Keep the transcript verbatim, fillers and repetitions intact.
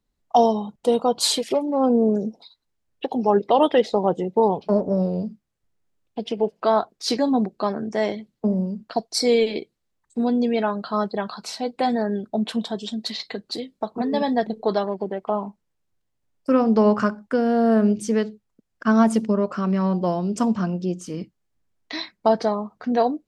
어, 내가 지금은 조금 멀리 떨어져 있어가지고, 어, 어, 자주 못 가, 지금은 못 가는데, 어. 같이 부모님이랑 강아지랑 같이 살 때는 엄청 자주 산책시켰지? 막 맨날 맨날 음. 데리고 나가고 내가, 그럼 너 가끔 집에 강아지 보러 가면 너 엄청 반기지? 맞아. 근데 엄,